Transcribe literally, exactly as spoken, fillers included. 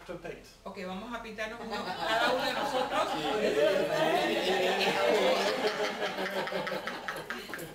Ok, vamos a pintarnos uno, cada uno de nosotros.